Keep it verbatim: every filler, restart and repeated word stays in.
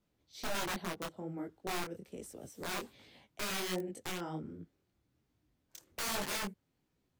she needed help with homework, whatever the case was, right? And, um, and I